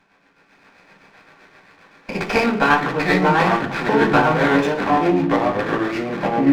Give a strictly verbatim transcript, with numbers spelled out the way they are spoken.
It came back with a live full-bound version of